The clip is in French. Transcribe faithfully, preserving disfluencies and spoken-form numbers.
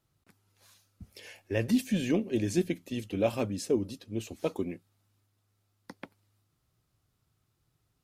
La diffusion et les effectifs de l'Arabie saoudite ne sont pas connus.